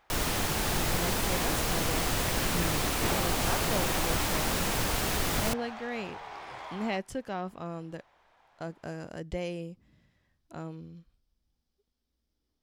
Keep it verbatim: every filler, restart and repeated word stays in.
I was like, great. And I had took off um the a a, a day um